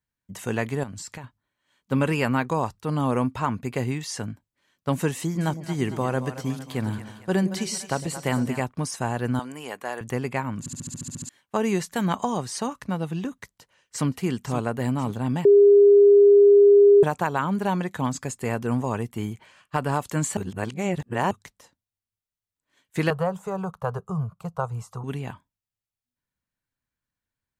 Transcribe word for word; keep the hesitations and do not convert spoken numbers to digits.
fridfulla grönska, de rena gatorna och de pampiga husen, de förfinat dyrbara butikerna och den tysta beständiga atmosfären av nedärvd elegans. Var det just denna avsaknad av lukt som tilltalade henne allra mest? För att alla andra amerikanska städer hon varit i hade haft en säldaligare lukt. Philadelphia luktade unket av historia.